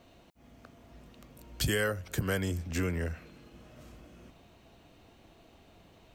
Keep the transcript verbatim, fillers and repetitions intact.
Pierre Kameni Junior